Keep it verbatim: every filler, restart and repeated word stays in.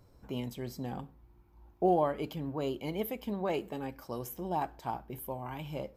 The answer is no. Or it can wait, and if it can wait, then I close the laptop before I hit